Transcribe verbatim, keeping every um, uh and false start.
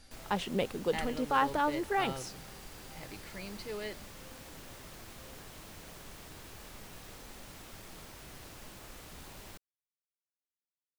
I should make a good twenty-five thousand francs. Heavy cream to it.